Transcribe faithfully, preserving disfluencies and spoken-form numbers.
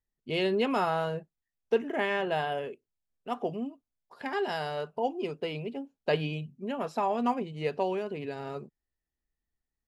Vậy nếu mà tính ra là nó cũng khá là tốn nhiều tiền đấy chứ. Tại vì nếu mà so với nói về về tôi á, thì là